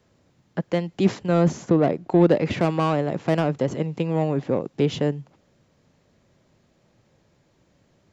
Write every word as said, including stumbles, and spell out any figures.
attentive nurse to like go the extra mile and like find out if there's anything wrong with your patient.